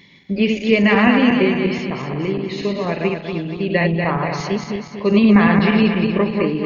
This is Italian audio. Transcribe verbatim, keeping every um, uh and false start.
Gli schienali degli stalli sono arricchiti da intarsi con immagini di profeti